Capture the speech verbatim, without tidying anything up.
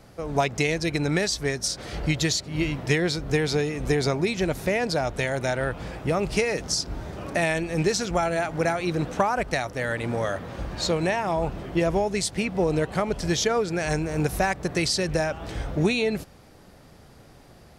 Like Danzig and the Misfits, you just you, there's there's a there's a legion of fans out there that are young kids, and and this is without without even product out there anymore. So now you have all these people, and they're coming to the shows, and and, and the fact that they said that we in